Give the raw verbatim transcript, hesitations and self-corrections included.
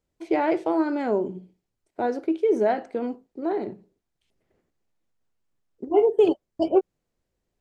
confiar e falar, meu, faz o que quiser, porque eu não, né? Mas assim,